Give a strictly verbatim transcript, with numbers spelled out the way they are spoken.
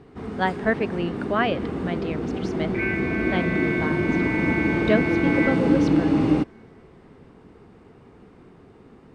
Lie perfectly quiet, my dear Mister Smith, Langley advised. Don't speak above a whisper.